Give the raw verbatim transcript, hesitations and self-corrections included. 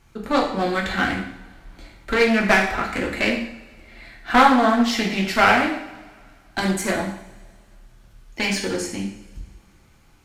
So quote one more time. Put it in your back pocket, okay? How long should you try? Until. Thanks for listening.